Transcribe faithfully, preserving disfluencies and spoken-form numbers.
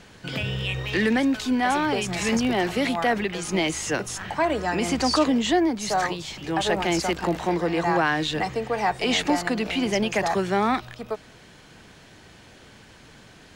Le mannequinat est devenu un véritable business. Mais c'est encore une jeune industrie dont chacun essaie de comprendre les rouages. Et je pense que depuis les années quatre-vingt,